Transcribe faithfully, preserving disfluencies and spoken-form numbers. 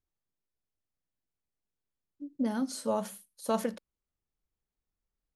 Não, sof- sofre.